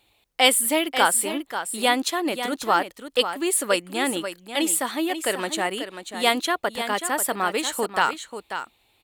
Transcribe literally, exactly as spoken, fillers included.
S Z Qasem यांच्या नेतृत्वात एकवीस वैज्ञानिक आणि सहाय्यक कर्मचारी यांच्या पथकाचा समावेश होता.